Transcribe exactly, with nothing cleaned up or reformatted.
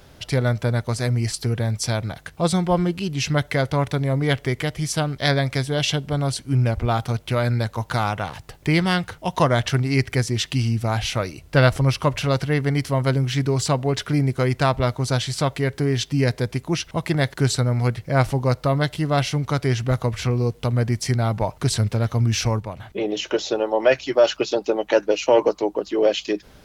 jelentenek az emésztőrendszernek. Azonban még így is meg kell tartani a mértéket, hiszen ellenkező esetben az ünnep láthatja ennek a kárát. Témánk a karácsonyi étkezés kihívásai. Telefonos kapcsolat révén itt van velünk Zsidó Szabolcs, klinikai táplálkozási szakértő és dietetikus, akinek köszönöm, hogy elfogadta a meghívásunkat és bekapcsolódott a medicinába. Köszöntelek a műsorban. Én is köszönöm a meghívást, köszöntöm a kedves hallgatókat, jó estét!